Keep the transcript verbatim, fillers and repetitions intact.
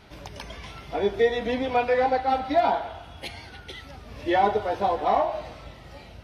अरे तेरी बीवी मनरेगा में काम किया है? किया तो पैसा उठाओ।